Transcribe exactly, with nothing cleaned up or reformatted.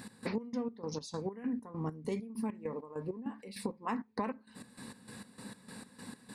Alguns autors asseguren que el mantell inferior de la Lluna és format per